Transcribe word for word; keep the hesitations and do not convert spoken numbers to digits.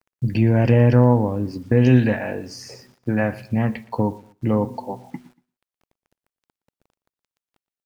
Guerrero was billed as Lieutenant Loco.